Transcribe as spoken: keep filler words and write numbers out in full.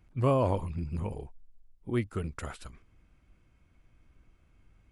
Oh, no. We couldn't trust him.